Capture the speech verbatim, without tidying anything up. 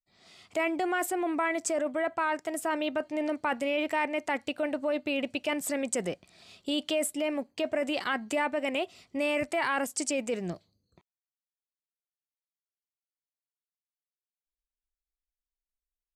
രണ്ടു മാസം മുമ്പാണ് ചെറുപുഴ പാലത്തിന് സമീപത്തു നിന്നും പതിനേഴുകാരനെ തട്ടിക്കൊണ്ടുപോയി പീഡിപ്പിക്കാൻ ശ്രമിച്ചത്. ഈ കേസിലെ മുഖ്യപ്രതി അധ്യാപകനെ നേരത്തെ അറസ്റ്റ് ചെയ്തിരുന്നു.